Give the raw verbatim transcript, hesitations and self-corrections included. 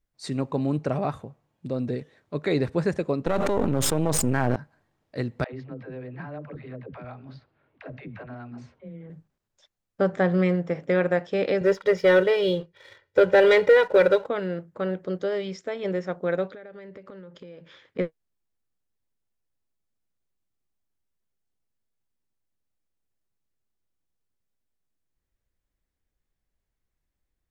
sino como un trabajo, donde, ok, después de este contrato no somos nada. El país no te debe nada porque ya te pagamos. Platita nada más. Eh, Totalmente, de verdad que es despreciable y totalmente de acuerdo con, con el punto de vista y en desacuerdo claramente con lo que eh,